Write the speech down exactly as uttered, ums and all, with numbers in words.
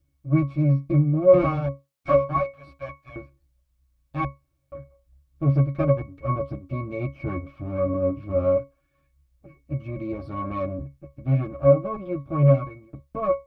which is immoral from my perspective. It's a kind of a, almost a denatured form of uh, Judaism and vision. Although you point out in your book